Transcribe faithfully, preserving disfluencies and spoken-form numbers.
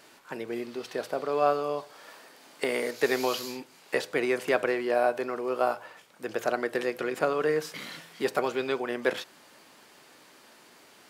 a nivel industria está aprobado, eh, tenemos experiencia previa de Noruega de empezar a meter electrolizadores y estamos viendo que una inversión